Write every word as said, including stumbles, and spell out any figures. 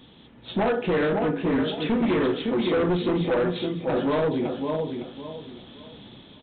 SmartCare includes two years for service and parts as well as